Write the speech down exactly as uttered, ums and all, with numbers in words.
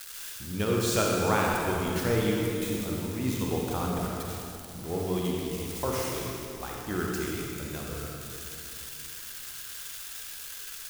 No sudden wrath will betray you into unreasonable conduct, nor will you behave harshly by irritating another.